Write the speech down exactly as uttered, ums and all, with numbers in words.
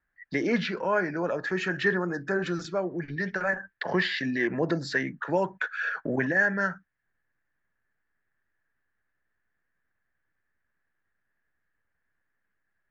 لاي جي اي اللي هو الارتفيشال جنرال انتليجنس بقى، واللي انت بقى تخش لموديل زي كروك ولاما.